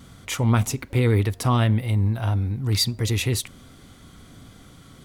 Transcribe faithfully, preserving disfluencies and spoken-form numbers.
traumatic period of time in um, recent British history.